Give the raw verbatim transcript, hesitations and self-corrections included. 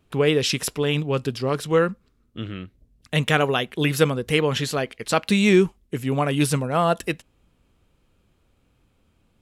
the way that she explained what the drugs were, mm-hmm. and kind of like leaves them on the table, and she's like, "It's up to you if you want to use them or not." It